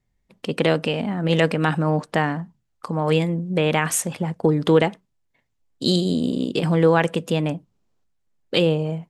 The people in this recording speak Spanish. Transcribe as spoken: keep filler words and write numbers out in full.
que creo que a mí lo que más me gusta, como bien verás, es la cultura. Y es un lugar que tiene, eh,